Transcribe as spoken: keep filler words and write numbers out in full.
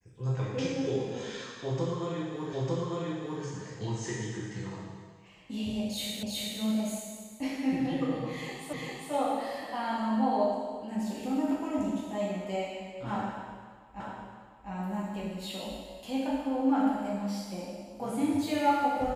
なんかもう結構、へえ。大人の旅行で大人の旅行ですね、温泉に行くっていうのは。あの、もう、なんでしょう、いろんなところに行きたいので、まはい。あ、あの、なんて言うんでしょう、計画を、まあ、立てまして、午前中はここ